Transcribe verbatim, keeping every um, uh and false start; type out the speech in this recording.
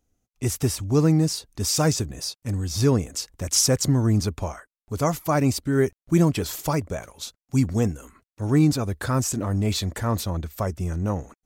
It's this willingness, decisiveness, and resilience that sets Marines apart. With our fighting spirit, we don't just fight battles, we win them. Marines are the constant our nation counts on to fight the unknown.